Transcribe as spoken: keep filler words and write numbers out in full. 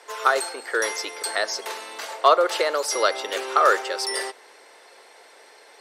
high concurrency capacity, auto channel selection and power adjustment,